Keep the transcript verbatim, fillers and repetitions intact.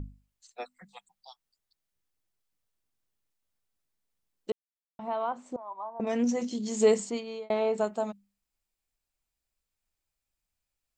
A relação, mas também não sei te dizer se é exatamente.